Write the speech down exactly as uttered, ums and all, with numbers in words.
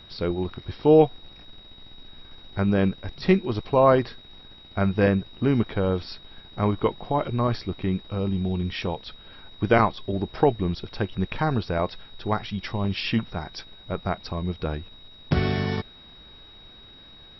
So we'll look at before, and then a tint was applied, and then Luma curves, and we've got quite a nice looking early morning shot without all the problems of taking the cameras out to actually try and shoot that at that time of day.